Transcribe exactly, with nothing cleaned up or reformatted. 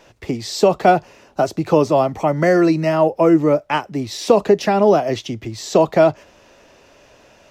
P Soccer. That's because I'm primarily now over at the soccer channel at S G P Soccer.